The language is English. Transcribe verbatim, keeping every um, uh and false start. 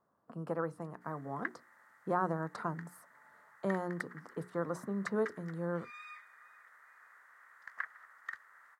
I can get everything I want. Yeah, there are tons. And if you're listening to it and you're